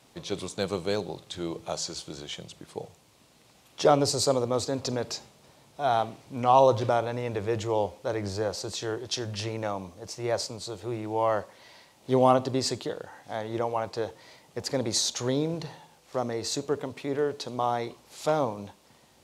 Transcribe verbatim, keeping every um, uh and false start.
It just was never available to us as physicians before. John, this is some of the most intimate um, knowledge about any individual that exists. It's your, it's your genome. It's the essence of who you are. You want it to be secure. Uh, you don't want it to, it's going to be streamed from a supercomputer to my phone